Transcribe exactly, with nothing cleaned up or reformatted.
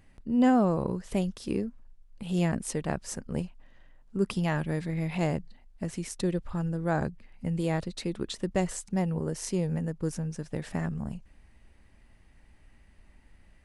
"No, thank you," he answered absently, looking out over her head as he stood upon the rug in the attitude which the best men will assume in the bosoms of their family.